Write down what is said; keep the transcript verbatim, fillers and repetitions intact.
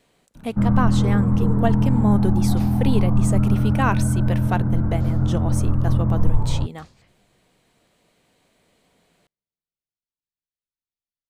è capace anche in qualche modo di soffrire, di sacrificarsi per far del bene a Josie, la sua padroncina.